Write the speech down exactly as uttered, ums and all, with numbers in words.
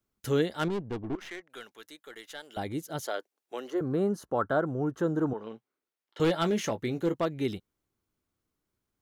थंय आमी दगडूशेठ गणपती कडेच्यान लागींच आसात, म्हणजे मेन स्पॉटार मुळचंद्र म्हणून. थंय आमी शॉपिंग करपाक गेलीं.